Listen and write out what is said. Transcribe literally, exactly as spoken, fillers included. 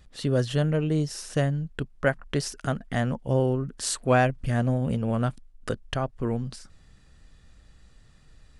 She was generally sent to practice on an old square piano in one of the top rooms.